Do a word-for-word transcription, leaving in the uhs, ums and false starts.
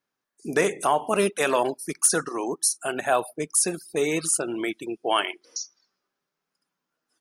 They operate along fixed routes and have fixed fares and meeting points.